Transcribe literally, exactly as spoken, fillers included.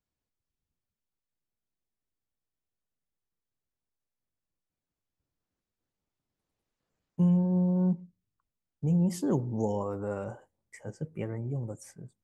嗯，明明是我的，可是别人用的词。